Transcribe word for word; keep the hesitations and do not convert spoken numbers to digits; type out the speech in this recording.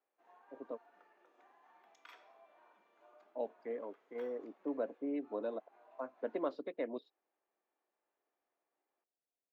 Aku tahu. Oke oke, itu berarti bolehlah. Wah, berarti masuknya kayak mus